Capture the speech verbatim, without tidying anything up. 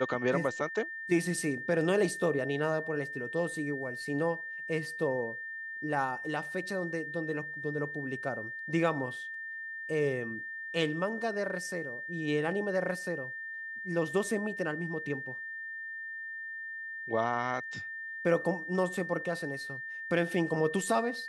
¿Lo cambiaron Es- bastante? sí, sí, sí, pero no en la historia ni nada por el estilo, todo sigue igual, sino esto, la, la fecha donde, donde, lo, donde lo publicaron. Digamos, em, el manga de Re:Zero y el anime de Re:Zero, los dos se emiten al mismo tiempo. What? Pero com- no sé por qué hacen eso. Pero en fin, como tú sabes,